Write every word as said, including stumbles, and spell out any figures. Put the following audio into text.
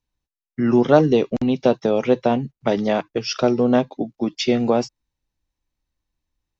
Lurralde unitate horretan, baina, euskaldunak gutxiengoa ziren.